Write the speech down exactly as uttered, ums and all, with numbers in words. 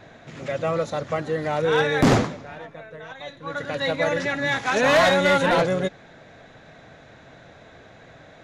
గతంలో సర్పంచ్ కాదు కార్యకర్తగా కష్టపడి